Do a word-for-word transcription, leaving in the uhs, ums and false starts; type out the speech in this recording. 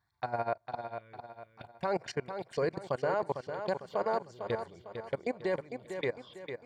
הטנק שצועד לפניו, או שלוקח לפניו, אם דב, אם דב,